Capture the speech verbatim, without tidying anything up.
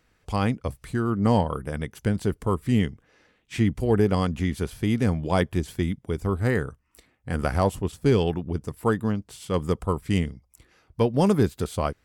pint of pure nard, an expensive perfume. She poured it on Jesus' feet and wiped his feet with her hair, and the house was filled with the fragrance of the perfume. But one of his disciples,